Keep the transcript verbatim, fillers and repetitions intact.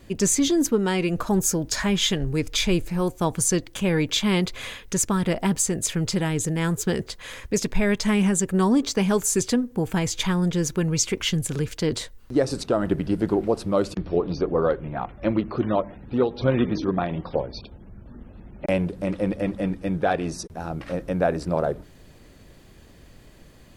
Decisions were made in consultation with Chief Health Officer Kerry Chant, despite her absence from today's announcement. Mister Perrottet has acknowledged the health system will face challenges when restrictions are lifted. Yes, it's going to be difficult. What's most important is that we're opening up, and we could not. The alternative is remaining closed, and and and and and, and that is um, and, and that is not a.